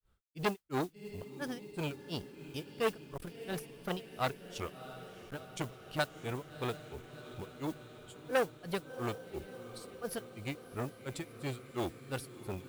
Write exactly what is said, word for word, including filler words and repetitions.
ఇది నేడు భారతదేశంలోని ఏకైక ప్రొఫెషనల్ సింఫనీ ఆర్కెస్ట్రా. ప్రపంచ విఖ్యాత నిర్వాహకులతో మరియు వాద్యకారులతో సంవత్సరానికి రెండు కచేరీ సీజన్లు ప్రదర్శిస్తుంది.